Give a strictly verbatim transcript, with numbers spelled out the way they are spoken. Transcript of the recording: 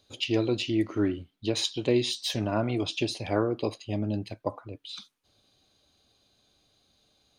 of geology agree: yesterday's tsunami was just a herald of the imminent apocalypse.